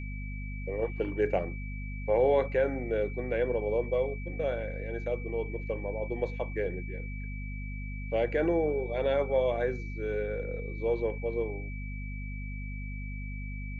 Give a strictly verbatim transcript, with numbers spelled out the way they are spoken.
تمام في البيت عنده. فهو كان كنا ايام رمضان بقى، وكنا يعني ساعات بنقعد نفطر مع بعض، هم اصحاب جامد يعني كده. فكانوا انا يابا عايز آه، زازا وفازا